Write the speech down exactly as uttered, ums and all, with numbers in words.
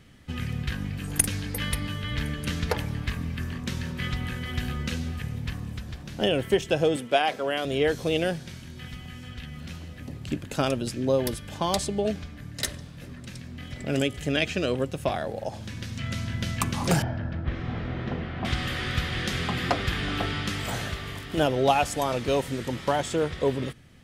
I'm going to fish the hose back around the air cleaner. Keep it kind of as low as possible. I'm going to make the connection over at the firewall. Now the last line will go from the compressor over to the